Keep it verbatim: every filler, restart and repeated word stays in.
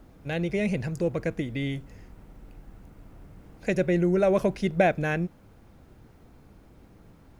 นานี้ก็ยังเห็นทำตัวปกติดีใครจะไปรู้แล้วว่าเขาคิดแบบนั้น